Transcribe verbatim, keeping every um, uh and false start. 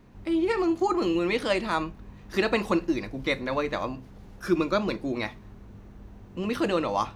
ไอ้เหี้ยมึงพูดเหมือนมึงไม่เคยทำคือถ้าเป็นคนอื่นนะกูเก็ตนะเว้ยแต่ว่าคือมึงก็เหมือนกูไงมึงไม่เคยโดนหรอวะ